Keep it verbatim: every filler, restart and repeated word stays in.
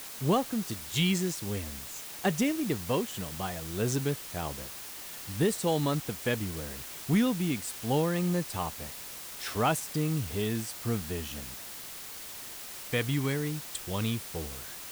Welcome to Jesus Wins, a daily devotional by Elizabeth Talbot. This whole month of February, we'll be exploring the topic, Trusting His Provision. February twenty-fourth.